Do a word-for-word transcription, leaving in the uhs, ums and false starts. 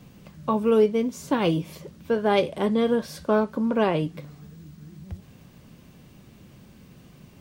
O flwyddyn saith fyddai yn yr ysgol Gymraeg.